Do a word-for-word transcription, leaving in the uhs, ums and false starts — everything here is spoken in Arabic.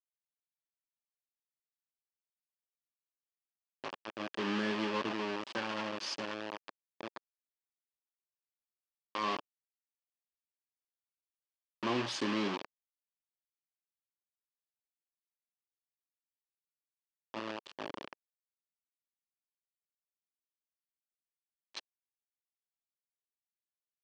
النادي برضه ساعة بس. اه موسمين.